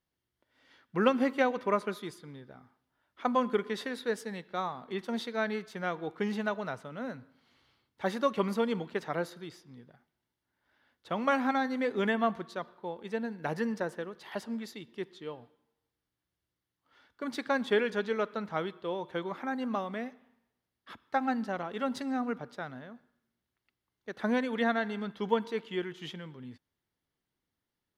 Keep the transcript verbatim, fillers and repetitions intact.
물론 회개하고 돌아설 수 있습니다. 한번 그렇게 실수했으니까 일정 시간이 지나고 근신하고 나서는 다시 더 겸손히 목회 잘할 수도 있습니다. 정말 하나님의 은혜만 붙잡고 이제는 낮은 자세로 잘 섬길 수 있겠지요. 끔찍한 죄를 저질렀던 다윗도 결국 하나님 마음에 합당한 자라 이런 칭함을 받지 않아요? 당연히 우리 하나님은 두 번째 기회를 주시는 분이세요.